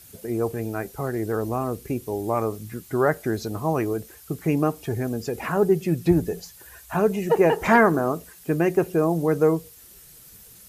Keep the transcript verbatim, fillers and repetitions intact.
the opening night party, there are a lot of people, a lot of d- directors in Hollywood who came up to him and said, how did you do this? How did you get Paramount to make a film where the